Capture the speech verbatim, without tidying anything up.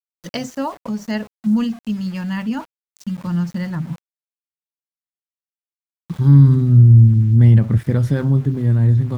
¿Eso o ser multimillonario sin conocer el amor? Mm, mira, prefiero ser multimillonario sin